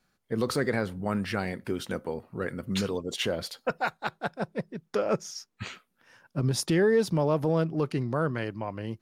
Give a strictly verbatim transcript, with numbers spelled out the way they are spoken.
It looks like it has one giant goose nipple right in the middle of its chest. It does. A mysterious, malevolent-looking mermaid mummy